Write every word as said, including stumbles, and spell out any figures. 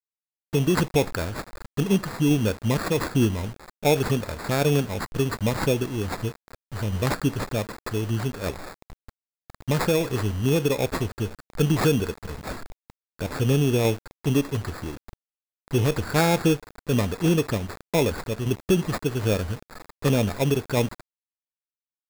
In deze podcast een interview met Marcel Stuurman over zijn ervaringen als prins Marcel de Eerste van Wachtieterstad tweeduizend elf. Marcel is in meerdere opzichten een bijzondere prins. Dat verneem je wel in dit interview. Hij heeft de gave om aan de ene kant alles dat in de punt is te verzorgen en aan de andere kant